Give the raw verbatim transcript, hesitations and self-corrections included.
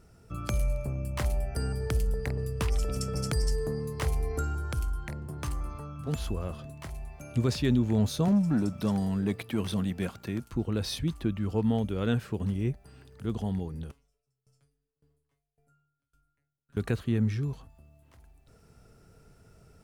Bonsoir. Nous voici à nouveau ensemble dans Lectures en Liberté pour la suite du roman de Alain Fournier, Le Grand Maune. Le quatrième jour.